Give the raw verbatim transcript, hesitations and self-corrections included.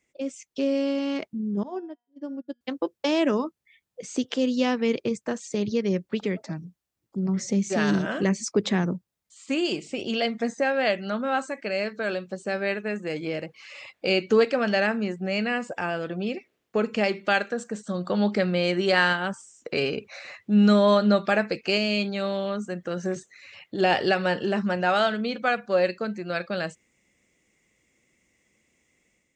Es que no, no he tenido mucho tiempo, pero sí quería ver esta serie de Bridgerton. No sé si Ya. la has escuchado. Sí, sí, y la empecé a ver, no me vas a creer, pero la empecé a ver desde ayer. Eh, tuve que mandar a mis nenas a dormir porque hay partes que son como que medias, eh, no, no para pequeños, entonces la, la ma- las mandaba a dormir para poder continuar con las